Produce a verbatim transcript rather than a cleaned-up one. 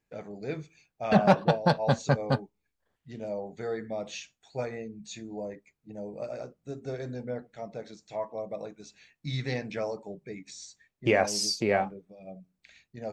ever live, uh, while also, you know, very much playing to like, you know, uh, the, the in the American context, it's talk a lot about like this evangelical base. You yes, know, this yeah. kind of, um, you know,